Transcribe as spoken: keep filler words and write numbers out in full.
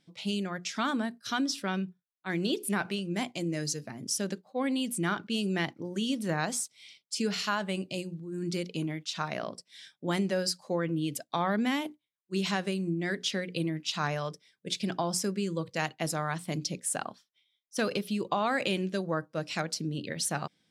pain or trauma comes from our needs not being met in those events. So the core needs not being met leads us to having a wounded inner child. When those core needs are met, we have a nurtured inner child, which can also be looked at as our authentic self. So if you are in the workbook, How to Meet Yourself,